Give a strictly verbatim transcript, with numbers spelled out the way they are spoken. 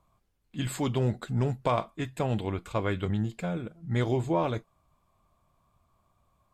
Il faut donc non pas étendre le travail dominical, mais revoir la